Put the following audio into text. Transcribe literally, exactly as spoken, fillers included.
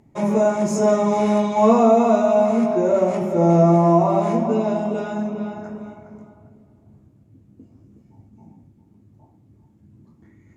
فسواك فعدلك